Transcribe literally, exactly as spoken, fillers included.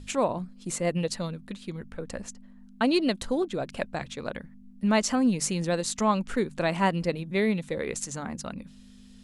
"After he said in a tone of good-humored protest, "I needn't have told you I'd kept back your letter, and my telling you seems rather strong proof that I hadn't any very nefarious designs on you."